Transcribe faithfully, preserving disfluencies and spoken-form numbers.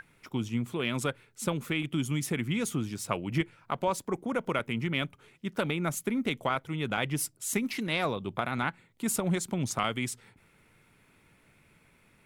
de influenza são feitos nos serviços de saúde após procura por atendimento e também nas trinta e quatro unidades Sentinela do Paraná, que são responsáveis